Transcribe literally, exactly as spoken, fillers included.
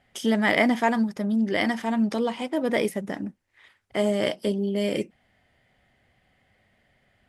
لما لقينا فعلا مهتمين، لقينا فعلا نطلع حاجة بدأ يصدقنا. آه ال-